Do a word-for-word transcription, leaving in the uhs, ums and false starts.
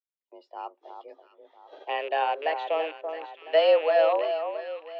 Stop. Thank you. And uh, next one, they will.